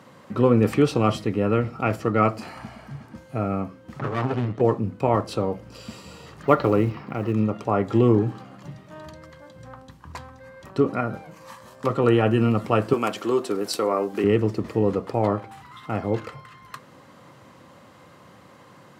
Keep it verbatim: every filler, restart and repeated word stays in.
gluing the fuselage together, I forgot uh, a rather important part, so luckily I didn't apply glue. To, uh, luckily I didn't apply too much glue to it, so I'll be able to pull it apart, I hope.